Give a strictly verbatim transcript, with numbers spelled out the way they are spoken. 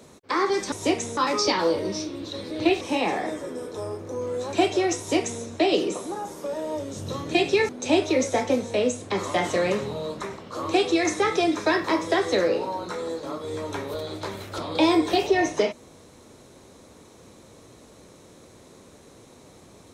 Avatar six card challenge. Pick hair. Pick your sixth face. Pick your take your second face accessory. Pick your second front accessory. And pick your sixth